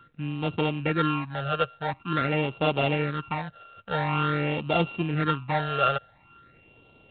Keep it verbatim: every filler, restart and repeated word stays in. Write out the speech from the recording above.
مثلا بدل ما الهدف هو تقيل عليا وصعب عليا مثلا، آه بقسم الهدف ده على